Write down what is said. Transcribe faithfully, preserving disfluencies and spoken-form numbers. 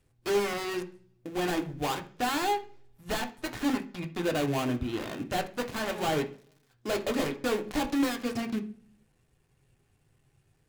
is when I watch that, that's the kind of future that I want to be in. That's the kind of like, like, okay, so Captain America's nineteen